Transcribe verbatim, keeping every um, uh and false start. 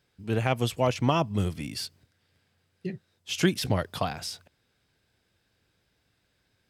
would have us watch mob movies. Yeah. Street Smart class.